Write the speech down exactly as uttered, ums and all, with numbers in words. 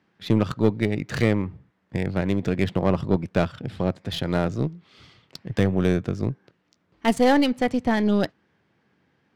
מבקשים לחגוג איתכם, ואני מתרגש נורא לחגוג איתך, אפרת, את השנה הזו, את היום הולדת הזו. אז היום נמצאת איתנו